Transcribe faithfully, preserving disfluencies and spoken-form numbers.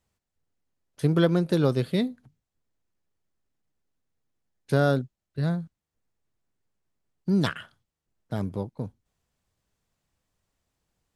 Simplemente lo dejé. O sea, ya, nah, tampoco.